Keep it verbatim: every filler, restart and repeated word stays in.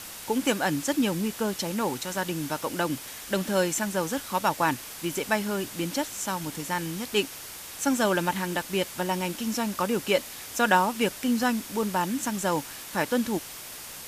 cũng tiềm ẩn rất nhiều nguy cơ cháy nổ cho gia đình và cộng đồng. Đồng thời, xăng dầu rất khó bảo quản vì dễ bay hơi, biến chất sau một thời gian nhất định. Xăng dầu là mặt hàng đặc biệt và là ngành kinh doanh có điều kiện, do đó việc kinh doanh buôn bán xăng dầu phải tuân thủ